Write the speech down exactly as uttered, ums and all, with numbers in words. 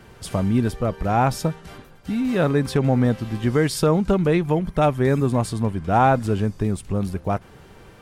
as famílias para a praça. E além de ser um momento de diversão, também vão estar vendo as nossas novidades. A gente tem os planos de quatro